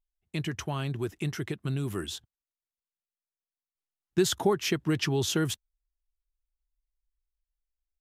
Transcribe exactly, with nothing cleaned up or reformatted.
intertwined with intricate maneuvers. This courtship ritual serves